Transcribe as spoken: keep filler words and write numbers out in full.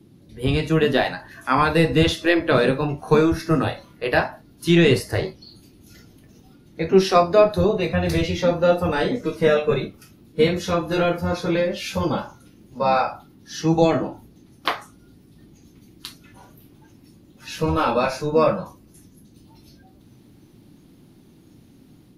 ভেঙে চুরে যায় না। আমাদের দেশপ্রেমটাও এরকম ক্ষয়ুষ্ণ নয়, এটা চিরস্থায়ী। একটু শব্দার্থ, এখানে বেশি শব্দার্থ নাই, একটু খেয়াল করি। হেম শব্দের অর্থ আসলে সোনা বা সুবর্ণ, সোনা বা সুবর্ণ।